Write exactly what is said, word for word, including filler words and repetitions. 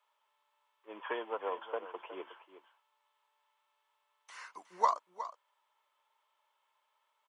in favor of Sarva Kir. Well, well.